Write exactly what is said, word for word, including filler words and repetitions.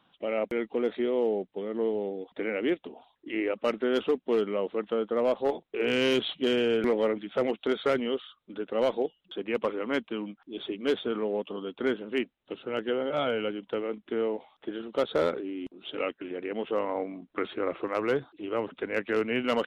para el colegio poderlo tener abierto. Y aparte de eso, pues la oferta de trabajo es que lo garantizamos tres años de trabajo, sería parcialmente un de seis meses, luego otro de tres, en fin. Persona que venga, el ayuntamiento tiene su casa y se la alquilaríamos a un precio razonable y vamos, tenía que venir nada más